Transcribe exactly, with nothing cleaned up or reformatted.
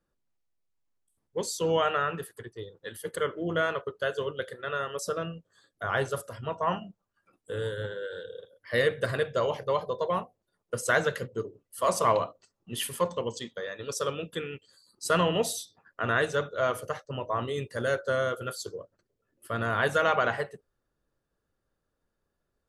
بص، هو انا عندي فكرتين. الفكره الاولى انا كنت عايز اقول لك ان انا مثلا عايز افتح مطعم. آه، هيبدا هنبدا واحده واحده طبعا، بس عايز اكبره في اسرع وقت، مش في فتره بسيطه. يعني مثلا ممكن سنه ونص انا عايز ابقى فتحت مطعمين ثلاثه في نفس الوقت. فانا عايز العب على حته